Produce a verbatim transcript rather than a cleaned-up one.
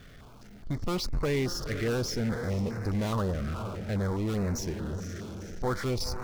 He first placed a garrison in Dumalium, an Illyrian city, fortress